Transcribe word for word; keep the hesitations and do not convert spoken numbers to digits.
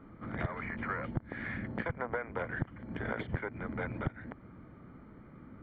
How was your trip? Couldn't have been better. Just couldn't have been better.